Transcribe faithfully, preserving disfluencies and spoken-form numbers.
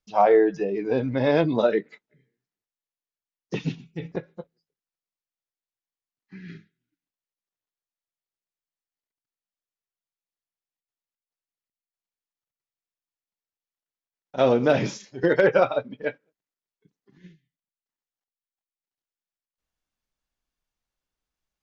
entire day then, man. Like, oh, nice. Right on. Yeah.